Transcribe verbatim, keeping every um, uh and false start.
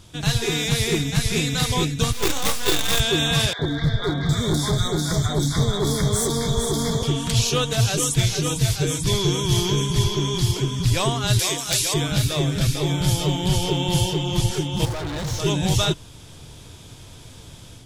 ألينا الدنيا شده استی گفتگو یا علی حی لا یموت